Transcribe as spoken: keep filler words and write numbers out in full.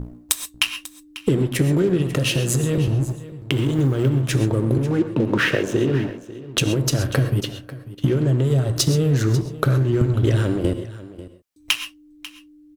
Emicungwa ebiri tashaziremu iri inyuma y'omucungwa gumwe ogushaziremu kimwe kya kabiri yoona neya kyenju kandi yoona eri aha meeza.